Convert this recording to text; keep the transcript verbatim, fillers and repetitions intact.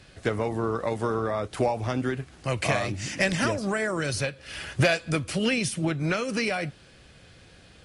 Of over over uh, twelve hundred. Okay. Um, and how yes. rare is it that the police would know the identity